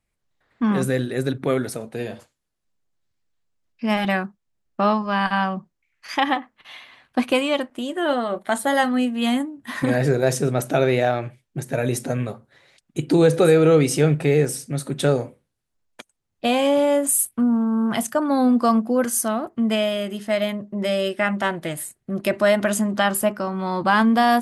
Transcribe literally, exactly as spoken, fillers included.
Es Mm, del, es del pueblo esa botella. claro. Oh, wow. Pues qué divertido. Pásala muy bien. Gracias, gracias. Más tarde ya me estará listando. ¿Y tú esto de Eurovisión qué es? No he escuchado. Es, mm, es como un concurso de diferen- de cantantes que pueden presentarse como bandas